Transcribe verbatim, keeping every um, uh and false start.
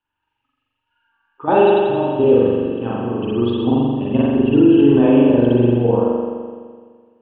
Christ comes daily to the temple of Jerusalem, and yet the Jews remain as before.